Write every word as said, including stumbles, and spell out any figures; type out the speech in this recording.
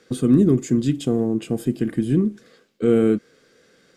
insomnie, donc tu me dis que tu en, tu en fais quelques-unes. Euh,